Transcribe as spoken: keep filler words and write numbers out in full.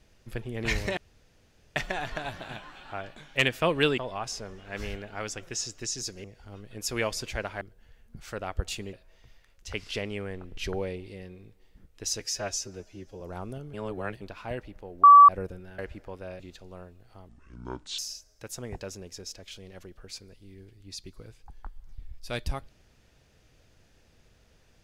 company anymore. uh, and it felt really awesome. I mean, I was like, this is this is amazing. Um, and so we also try to hire for the opportunity to take genuine joy in the success of the people around them. You know, we're to hire people better than that. Hire people that you to learn. Um, that's that's something that doesn't exist actually in every person that you you speak with. So I talked.